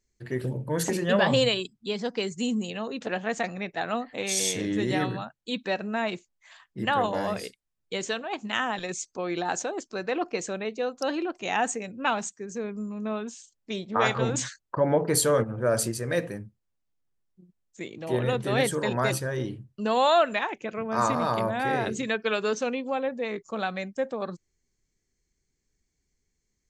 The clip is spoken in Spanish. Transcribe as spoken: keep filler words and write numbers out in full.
que- ¿Cómo, cómo es que se llama? Imagine, y y eso que es Disney, ¿no? Y pero es resangreta, ¿no? Eh, se Sí, llama Hyper Knife. Hyper No, y Nice. eso no es nada, el spoilazo después de lo que son ellos dos y lo que hacen. No, es que son unos Ah, pilluelos. ¿cómo, cómo que son? O sea, sí se meten. Sí, no, Tienen, los dos, tienen el, su el, el- romance ahí. no, nada, qué romance ni qué Ah, ok. nada, sino que los dos son iguales de, con la mente torcida.